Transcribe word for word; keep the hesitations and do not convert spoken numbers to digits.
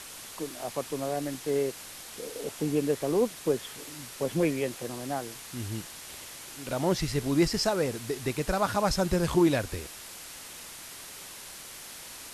afortunadamente estoy bien de salud, pues, pues muy bien, fenomenal. Uh-huh. Ramón, si se pudiese saber, ¿de, de qué trabajabas antes de jubilarte?